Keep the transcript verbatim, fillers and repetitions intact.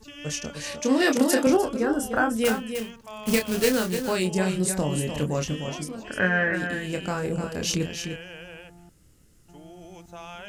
Чому я про це кажу? Я насправді, як людина, в якої діагностований тривожний розлад, яка його теж лікує.